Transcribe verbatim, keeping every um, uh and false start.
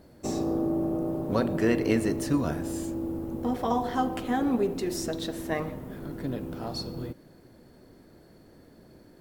What good is it to us? Above all, how can we do such a thing? How can it possibly?